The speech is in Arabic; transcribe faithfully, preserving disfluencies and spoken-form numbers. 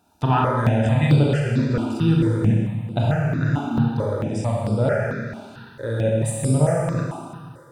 طبعا هنقدر كثير أهم نقطة لإصابة استمرار